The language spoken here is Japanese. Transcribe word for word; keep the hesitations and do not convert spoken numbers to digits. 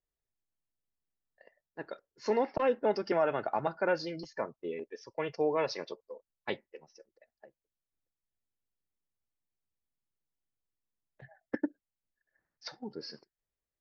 なんか、そのタイプの時もあれば、なんか甘辛ジンギスカンって言って、そこに唐辛子がちょっと入ってますよ、みたいなタイプ。そうですね。